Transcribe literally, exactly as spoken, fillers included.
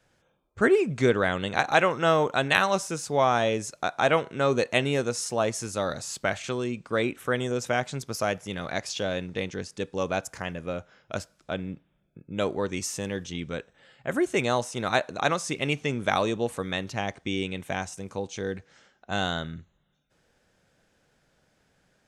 Pretty good rounding. I, I don't know, analysis-wise, I, I don't know that any of the slices are especially great for any of those factions, besides, you know, Extra and Dangerous Diplo. That's kind of a, a, a noteworthy synergy, but everything else, you know, I, I don't see anything valuable for Mentak being in Fast and Cultured. Um,